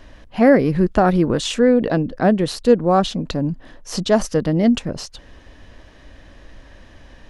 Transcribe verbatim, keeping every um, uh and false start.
Harry, who thought he was shrewd and understood Washington, suggested an interest.